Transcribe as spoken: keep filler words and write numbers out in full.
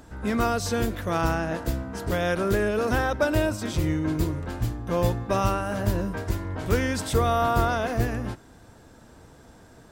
You mustn't cry, spread a little happiness as you go by. Please try.